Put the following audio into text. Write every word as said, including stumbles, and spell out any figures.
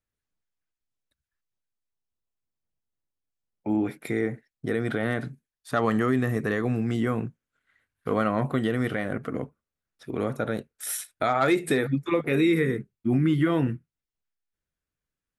Uh, es que Jeremy Renner, o sea, Bon Jovi necesitaría como un millón. Pero bueno, vamos con Jeremy Renner, pero seguro va a estar ahí. Ah, viste, justo lo que dije, un millón.